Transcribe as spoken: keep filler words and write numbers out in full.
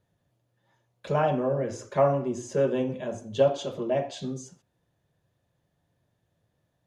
Clymer is currently serving as Judge of Elections